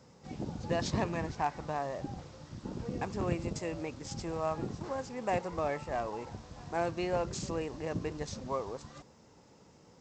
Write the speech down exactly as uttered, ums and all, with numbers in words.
So that's what I'm gonna talk about it. I'm too lazy to make this too long, so let's get back to the bar, shall we? My vlogs lately have been just worthless.